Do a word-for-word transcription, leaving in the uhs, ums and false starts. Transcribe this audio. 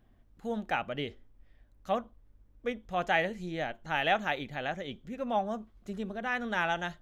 พุ่มกลับอะดิเขาไม่พอใจทันทีอะถ่ายแล้วถ่ายอีกถ่ายแล้วถ่ายอีกพี่ก็มองว่าจริงๆมันก็ได้ตั้งนานแล้วนะ